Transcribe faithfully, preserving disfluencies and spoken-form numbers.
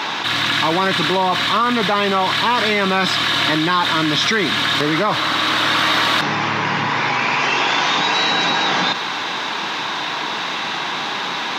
I want it to blow up on the dyno at A M S and not on the stream. Here we go.